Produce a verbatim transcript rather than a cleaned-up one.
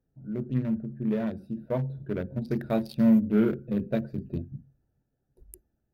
L'opinion populaire est si forte que la consécration de est acceptée.